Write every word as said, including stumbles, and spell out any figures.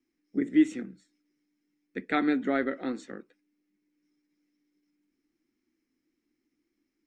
With visions, the camel driver answered.